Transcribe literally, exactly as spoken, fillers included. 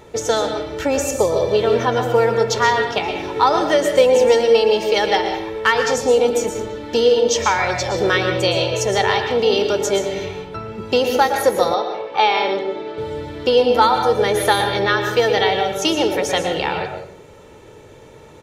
So preschool, we don't have affordable childcare. All of those things really made me feel that I just needed to be in charge of my day so that I can be able to be flexible and be involved with my son and not feel that I don't see him for seventy hours.